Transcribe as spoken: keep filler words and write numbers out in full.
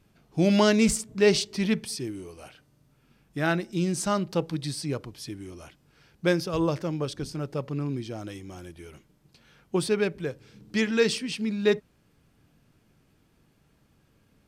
humanistleştirip seviyorlar. Yani insan tapıcısı yapıp seviyorlar. Bense Allah'tan başkasına tapınılmayacağına iman ediyorum. O sebeple Birleşmiş Millet